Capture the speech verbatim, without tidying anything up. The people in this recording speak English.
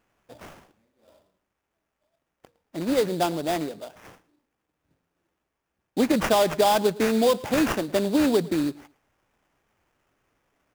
And he isn't done with any of us. We could charge God with being more patient than we would be.